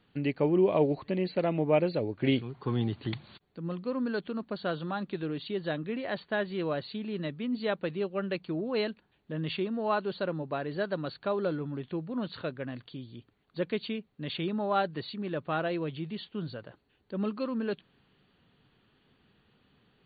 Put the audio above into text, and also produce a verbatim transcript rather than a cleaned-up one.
د کولو او غوښتنې سره مبارزه وکړي. کمیونټي د ملګرو ملتونو په سازمان کې د روسیې ځانګړي استازي واسیلی نبینزیا په دې غونډه کې وویل له نشهیي موادو سره مبارزه د مسکو له لومړیتوبونو څخه ګڼل کیږي ځکه چې نشهیي مواد د سیمې لپاره یوه جدي ستونزه ده. د ملګرو ملتونو